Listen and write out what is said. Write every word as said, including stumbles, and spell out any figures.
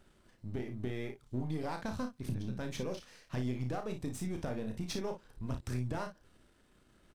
הוא נראה ככה לפני שנתיים שלוש, הירידה באינטנסיביות ההגנתית שלו מטרידה